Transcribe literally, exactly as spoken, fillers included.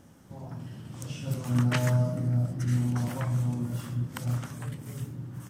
أشهد أن لا إله إلا الله وحده لا شريك له